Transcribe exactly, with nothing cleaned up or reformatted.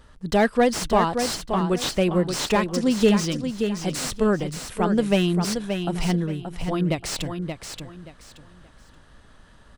The dark red spots, dark red spots on which they were distractedly gazing, gazing had spurted from the veins, from the veins of Henry, of Henry Poindexter. Poindexter.